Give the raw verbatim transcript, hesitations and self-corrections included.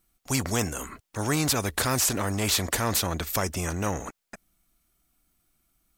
We win them. Marines are the constant our nation counts on to fight the unknown.